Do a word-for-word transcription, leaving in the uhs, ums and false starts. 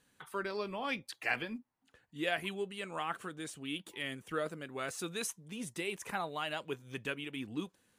Rockford, Illinois, Kevin. Yeah, he will be in Rockford this week and throughout the Midwest. So this these dates kind of line up with the W W E Loop